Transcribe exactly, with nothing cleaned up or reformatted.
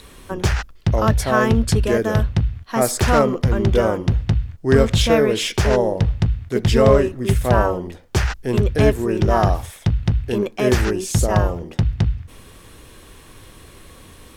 Our time together has come undone. We'll cherish all the joy we found in every laugh, in every sound.